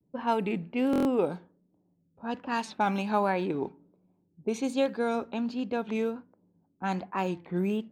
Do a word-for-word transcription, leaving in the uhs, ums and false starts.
How do you do? Podcast family, how are you? This is your girl M G W, and I greet